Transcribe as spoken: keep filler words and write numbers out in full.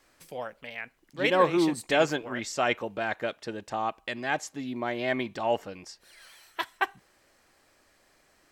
for it, man. Raider you know who doesn't recycle back up to the top, and that's the Miami Dolphins.